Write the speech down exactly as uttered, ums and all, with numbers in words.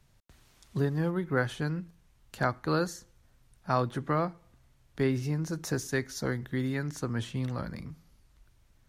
Linear regression, calculus, algebra, Bayesian statistics are ingredients of machine learning.